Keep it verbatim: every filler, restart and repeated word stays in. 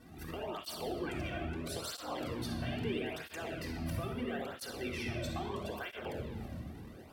Multiple radio subtitles may be out of date. Phone data deletions aren't available.